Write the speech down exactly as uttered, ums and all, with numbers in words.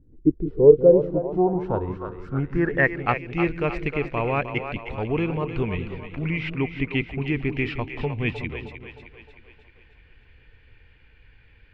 একটি সরকারি সূত্র অনুসারে স্মিথের এক আত্মীয়ের কাছ থেকে পাওয়া একটি খবরের মাধ্যমে পুলিশ লোকটিকে খুঁজে পেতে সক্ষম হয়েছিল।